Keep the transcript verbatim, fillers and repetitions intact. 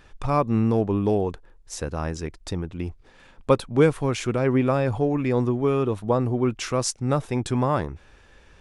"Pardon, noble lord," said Isaac timidly, "but wherefore should I rely wholly on the word of one who will trust nothing to mine?"